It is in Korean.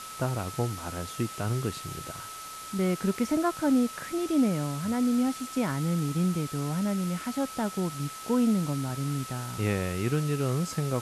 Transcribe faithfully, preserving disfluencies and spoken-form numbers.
다라고 말할 수 있다는 것입니다. 네, 그렇게 생각하니 큰일이네요. 하나님이 하시지 않은 일인데도 하나님이 하셨다고 믿고 있는 것 말입니다. 예, 이런 일은 생각